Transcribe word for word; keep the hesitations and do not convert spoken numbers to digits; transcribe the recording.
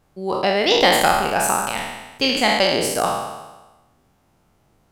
oövervetenskapliga saker. Till exempel just då